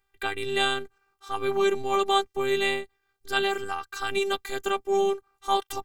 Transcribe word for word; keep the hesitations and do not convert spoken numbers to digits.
काडिल्ल्यान हांवें वयर मळबांत पळयलें जाल्यार लाखांनी नखेत्रां पळोवन हांव थक्क